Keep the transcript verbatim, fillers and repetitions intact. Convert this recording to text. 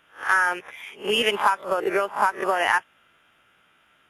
Um, we even talked about, the girls talked about it after